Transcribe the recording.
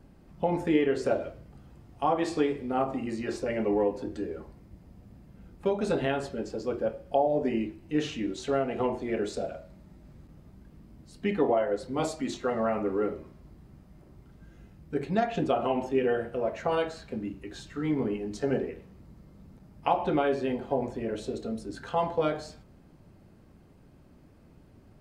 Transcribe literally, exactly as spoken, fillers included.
Home theater setup. Obviously not the easiest thing in the world to do. Focus Enhancements has looked at all the issues surrounding home theater setup. Speaker wires must be strung around the room. The connections on home theater electronics can be extremely intimidating. Optimizing home theater systems is complex